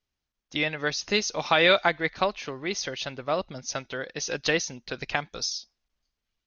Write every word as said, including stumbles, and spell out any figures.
The university's Ohio Agricultural Research and Development Center is adjacent to the campus.